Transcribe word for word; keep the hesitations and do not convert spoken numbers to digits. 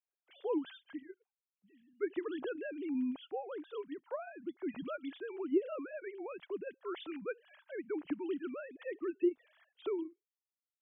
close to you. But you really doesn't have any swelling of your pride, because you might be saying, well, yeah, I'm having lunch with that person, but I mean, don't you believe in my integrity? So